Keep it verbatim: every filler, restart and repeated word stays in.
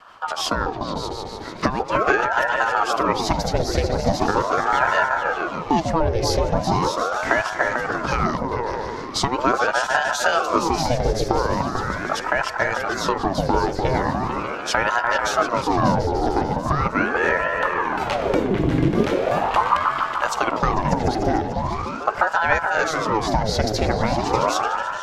Each one of these sequences. So we can this is sequence five. Sequence five one. Sequence five over Let's look at the this is sixteen arrangements.